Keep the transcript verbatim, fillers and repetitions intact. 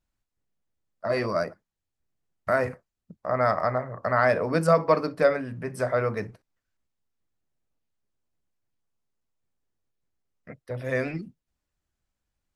ايوه ايوه ايوه. انا انا انا عارف، وبيتزا هات برضه بتعمل بيتزا حلوه جدا. انت فاهمني.